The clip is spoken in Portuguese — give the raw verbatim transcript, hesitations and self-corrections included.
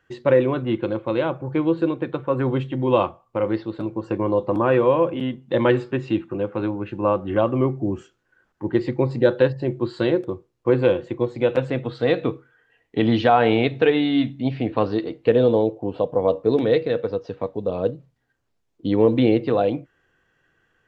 disse para ele uma dica, né? Eu falei, ah, por que você não tenta fazer o vestibular? Para ver se você não consegue uma nota maior e é mais específico, né? Fazer o vestibular já do meu curso. Porque se conseguir até cem por cento, pois é, se conseguir até cem por cento, ele já entra e, enfim, fazer, querendo ou não, um curso aprovado pelo M E C, né? Apesar de ser faculdade, e o ambiente lá é